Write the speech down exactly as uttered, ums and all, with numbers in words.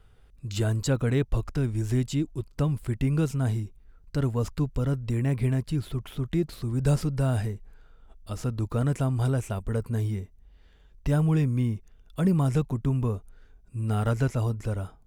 ज्यांच्याकडे फक्त विजेची उत्तम फिटिंगच नाही तर वस्तू परत देण्याघेण्याची सुटसुटीत सुविधासुद्धा आहे, असं दुकानच आम्हाला सापडत नाहीये. त्यामुळे मी आणि माझं कुटुंब नाराजच आहोत जरा.